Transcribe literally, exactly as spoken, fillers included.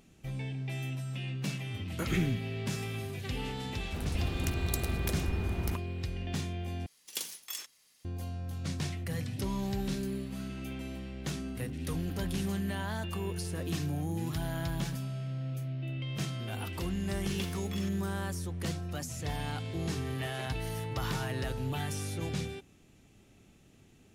Kadtong Kadtong pagingon ako sa imuha, nga ako nahigugma sukad pa sa una, bahalag masuk